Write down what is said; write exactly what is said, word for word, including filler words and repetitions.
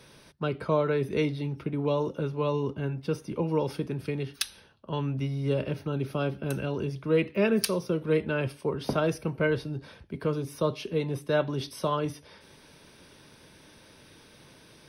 Micarta is aging pretty well as well, and just the overall fit and finish on the uh, F ninety-five N L is great. And it's also a great knife for size comparison because it's such an established size.